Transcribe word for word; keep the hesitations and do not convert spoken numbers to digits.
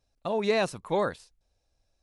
Oh yes, of course.